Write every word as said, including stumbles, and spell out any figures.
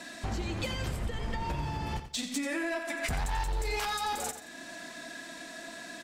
She used to know. She didn't have to cut me off.